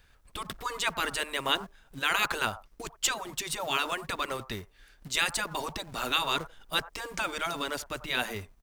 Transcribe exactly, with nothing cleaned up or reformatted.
तुटपुंज पर्जन्यमान लडाखला उच्च उंचीचे वाळवंट बनवते, ज्याच्या बहुतेक भागावर अत्यंत विरळ वनस्पती आहे.